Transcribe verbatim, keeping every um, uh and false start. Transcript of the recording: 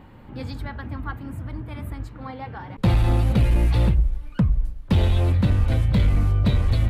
E a gente vai bater um papinho super interessante com ele agora.